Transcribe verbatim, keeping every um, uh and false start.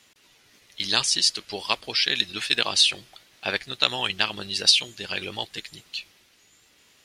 Il insiste pour rapprocher les deux fédérations, avec notamment une harmonisation des règlements techniques.